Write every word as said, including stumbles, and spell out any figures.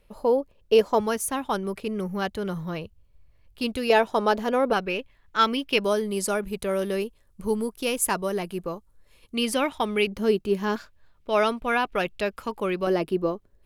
সৌ এই সমস্যাৰ সন্মুখীন নোহোৱাটো নহয়, কিন্তু ইয়াৰ সমাধানৰ বাবে আমি কেৱল নিজৰ ভিতৰলৈ ভুমুকিয়াই চাব লাগিব, নিজৰ সমৃদ্ধ ইতিহাস, পৰম্পৰা প্ৰত্যক্ষ কৰিব লাগিব।